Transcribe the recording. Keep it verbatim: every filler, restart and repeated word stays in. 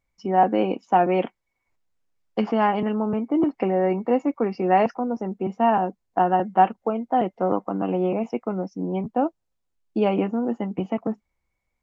curiosidad de saber. O sea, en el momento en el que le da interés y curiosidad es cuando se empieza a, a da- dar cuenta de todo, cuando le llega ese conocimiento y ahí es donde se empieza a cuestionar